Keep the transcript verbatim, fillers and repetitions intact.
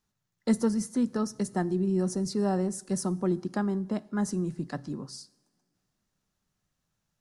Estos distritos están divididos en ciudades que son políticamente más significativos.